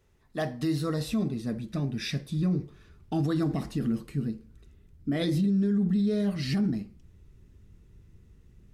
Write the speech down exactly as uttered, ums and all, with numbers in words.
La désolation des habitants de Châtillon en voyant partir leur curé, mais ils ne l'oublièrent jamais.